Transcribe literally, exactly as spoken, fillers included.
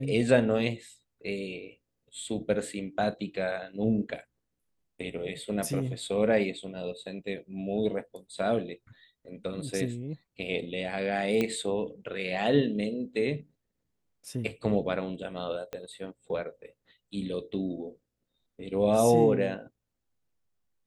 Ella no es eh, súper simpática nunca, pero es una Sí, profesora y es una docente muy responsable. Entonces, sí, que le haga eso realmente sí, es como para un llamado de atención fuerte. Y lo tuvo. Pero sí. ahora